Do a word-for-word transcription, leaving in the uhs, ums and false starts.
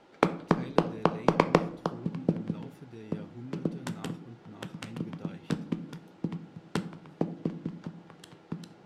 Teile der Leybucht wurden im Laufe der Jahrhunderte nach und nach eingedeicht.